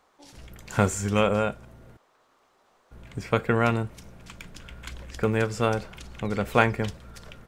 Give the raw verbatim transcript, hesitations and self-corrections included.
How's he like that? He's fucking running. He's gone the other side. I'm gonna flank him.